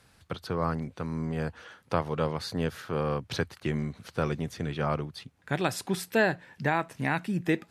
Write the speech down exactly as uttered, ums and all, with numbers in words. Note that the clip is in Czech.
zpracování, tam je ta voda vlastně v, předtím v té lednici nežádoucí. Karle, zkuste dát nějaký tip,